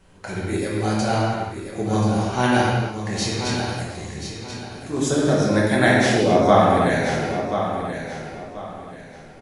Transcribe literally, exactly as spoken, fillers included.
karbe yan mata kuma mu hana kashe-kashe da ake kashe. To sai ka sanar kana cewa ba mu da